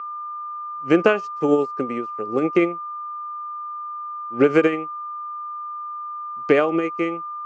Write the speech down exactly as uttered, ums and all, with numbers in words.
Vintage tools can be used for linking, riveting, bail making,